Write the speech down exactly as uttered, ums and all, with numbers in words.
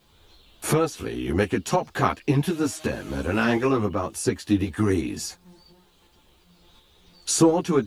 Firstly, you make a top cut into the stem at an angle of about sixty degrees. Saw to a